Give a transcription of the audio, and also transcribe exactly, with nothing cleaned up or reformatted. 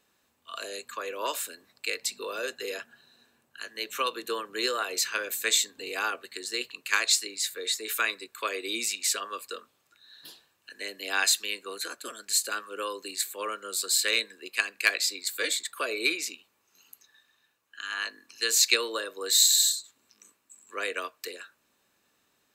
uh, quite often get to go out there, and they probably don't realise how efficient they are, because they can catch these fish. They find it quite easy, some of them. And then they ask me and goes, I don't understand what all these foreigners are saying, that they can't catch these fish. It's quite easy. And the skill level is right up there.